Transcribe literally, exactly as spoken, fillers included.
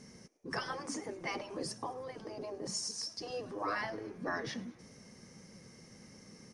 guns and that he was only leaving the Steve Riley version.